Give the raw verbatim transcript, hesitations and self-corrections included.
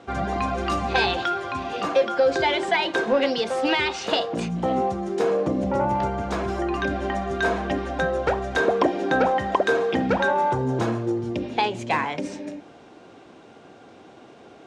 Hey, if Ghost out of sight, we're gonna be a smash hit. Thanks, guys.